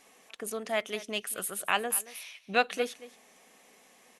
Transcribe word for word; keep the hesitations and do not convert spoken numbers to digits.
gesundheitlich nix. Es ist alles wirklich